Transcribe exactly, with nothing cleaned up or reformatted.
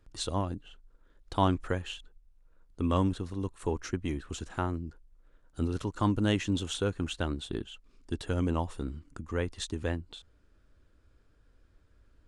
Besides, time pressed, the moment of the looked-for tribute was at hand, and the little combinations of circumstances determine often the greatest events.